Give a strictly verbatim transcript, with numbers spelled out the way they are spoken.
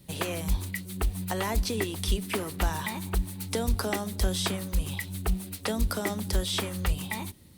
Yeah, Alaji, keep your bar. Don't come touching me. Don't come touching me.